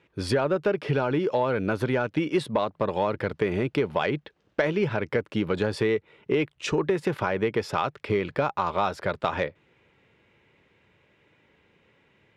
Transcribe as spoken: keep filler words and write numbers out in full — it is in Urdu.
زیادہ تر کھلاڑی اور نظریاتی اس بات پر غور کرتے ہیں کہ وائٹ پہلی حرکت کی وجہ سے ایک چھوٹے سے فائدے کے ساتھ کھیل کا آغاز کرتا ہے۔